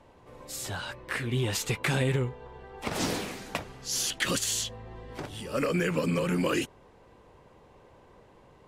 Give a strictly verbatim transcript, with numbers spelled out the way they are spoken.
さあクリアして帰ろう。しかしやらねばなるまい。